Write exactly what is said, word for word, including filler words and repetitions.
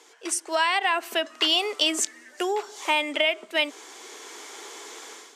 Square of fifteen is two hundred twenty.